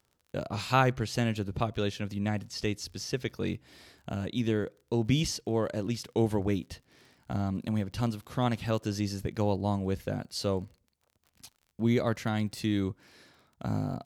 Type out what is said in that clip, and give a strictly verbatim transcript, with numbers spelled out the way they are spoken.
a high percentage of the population of the United States specifically uh, either obese or at least overweight. Um, and we have tons of chronic health diseases that go along with that. So we are trying to uh,